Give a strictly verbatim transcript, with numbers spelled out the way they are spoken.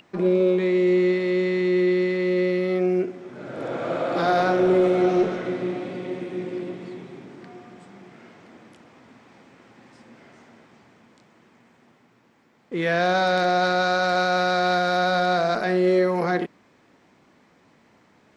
آمين. يا أيها